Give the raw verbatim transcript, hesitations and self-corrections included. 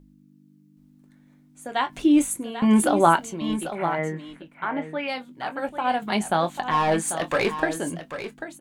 So that piece means so that piece a lot to me because, a lot to me because honestly, I've never honestly, thought of myself as a brave person. A brave person.